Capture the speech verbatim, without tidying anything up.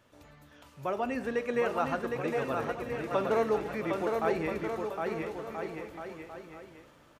बड़वानी जिले के लिए राहत बड़ी खबर है। पंद्रह लोगों की रिपोर्ट आई है रिपोर्ट आई है आई है आई है